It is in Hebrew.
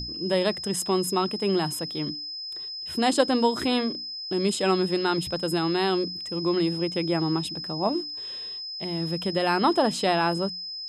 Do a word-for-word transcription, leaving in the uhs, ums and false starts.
direct response marketing לעסקים. לפני שאתם בורחים, למי שלא מבין מה המשפט הזה אומר, תרגום לעברית יגיע ממש בקרוב. וכדי לענות על השאלה הזאת,